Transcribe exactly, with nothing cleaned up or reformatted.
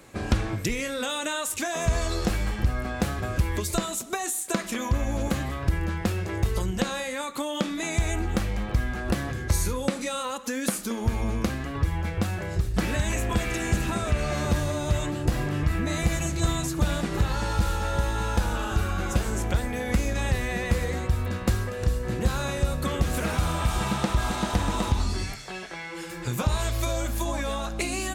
Det är lördagskväll på stans bästa krog, och när jag kom in såg jag att du stod längst bort i ett hörn med ett glas champagne. Sen sprang du iväg när jag kom fram. Varför får jag in